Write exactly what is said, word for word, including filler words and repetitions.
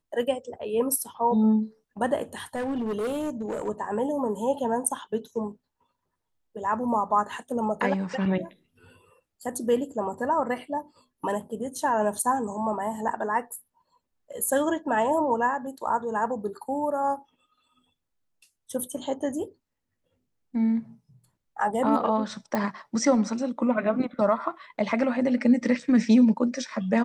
رجعت لأيام الصحاب، مم. بدأت تحتوي الولاد و- وتعاملهم ان هي كمان صاحبتهم، بيلعبوا مع بعض. حتى لما طلعوا ايوه الرحلة، فاهمك. خدت بالك لما طلعوا الرحلة ما نكدتش على نفسها ان هم معاها، لا بالعكس، صغرت معاهم ولعبت وقعدوا يلعبوا بالكورة. شفتي الحتة دي؟ مم. عجبني اه اه قوي. شفتها. بصي هو المسلسل كله عجبني بصراحة. الحاجة الوحيدة اللي كانت رخمة فيه وما كنتش حباها